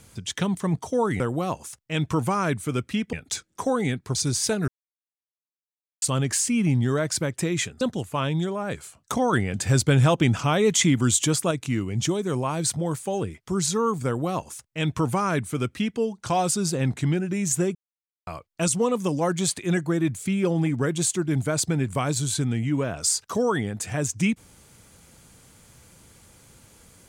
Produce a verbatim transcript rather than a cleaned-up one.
come from Corient their wealth and provide for the people. Corient is centered on exceeding your expectations, simplifying your life. Corient has been helping high achievers just like you enjoy their lives more fully, preserve their wealth, and provide for the people, causes, and communities they out. As one of the largest integrated fee-only registered investment advisors in the U S, Corient has deep